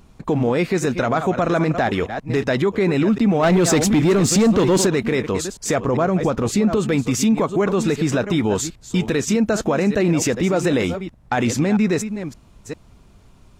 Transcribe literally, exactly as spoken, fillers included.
como ejes del trabajo parlamentario. Detalló que en el último año se expidieron ciento doce decretos, se aprobaron cuatrocientos veinticinco acuerdos legislativos y trescientas cuarenta iniciativas de ley. Arizmendi